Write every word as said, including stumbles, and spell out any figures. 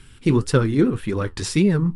He will tell you if you like to see him.